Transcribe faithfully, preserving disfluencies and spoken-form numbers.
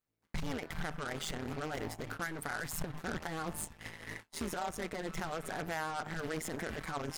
panic preparation related to the coronavirus in her house. She's also going to tell us about her recent trip to College